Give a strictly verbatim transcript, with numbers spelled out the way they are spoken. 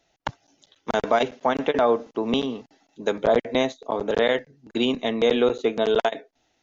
My wife pointed out to me the brightness of the red, green and yellow signal light.